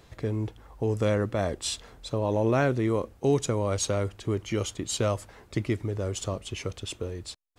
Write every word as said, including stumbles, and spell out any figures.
second or thereabouts. So I'll allow the auto I S O to adjust itself to give me those types of shutter speeds.